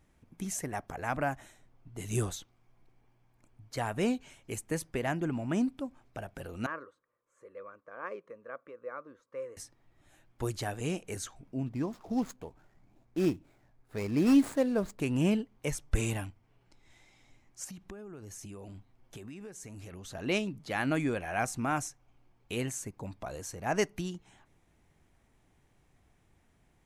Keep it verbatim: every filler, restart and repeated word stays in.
dice la palabra de Dios. Yahvé está esperando el momento para perdonarlos. Se levantará y tendrá piedad de ustedes. Pues Yahvé es un Dios justo y felices los que en Él esperan. Sí, pueblo de Sión, que vives en Jerusalén, ya no llorarás más. Él se compadecerá de ti